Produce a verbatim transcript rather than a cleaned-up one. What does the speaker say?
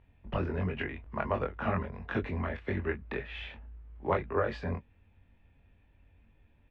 Pleasant imagery. My mother, Carmen, cooking my favorite dish. White rice and